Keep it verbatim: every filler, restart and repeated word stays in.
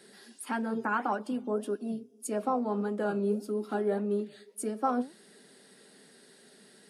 才能打倒帝国主义，解放我们的民族和人民，解放